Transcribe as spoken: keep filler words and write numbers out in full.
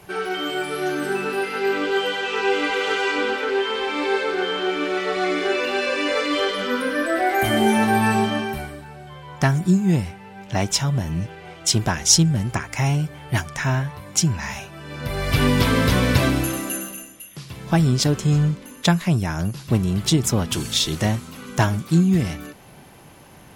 当音乐来敲门，请把心门打开，让它进来。欢迎收听张汉阳为您制作主持的《当音乐